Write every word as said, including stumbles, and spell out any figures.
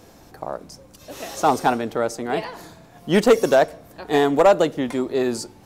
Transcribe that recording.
cards. Okay. Sounds kind of interesting, right? Yeah. You take the deck, okay. and what I'd like you to do is